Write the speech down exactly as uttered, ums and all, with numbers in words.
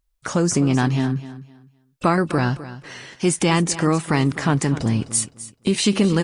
closing in on him. Barbara, his dad's girlfriend, contemplates if she can live